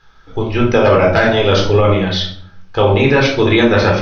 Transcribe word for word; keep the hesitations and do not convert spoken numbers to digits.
conjunta de Bretanya i les colònies, que unides podrien desafiar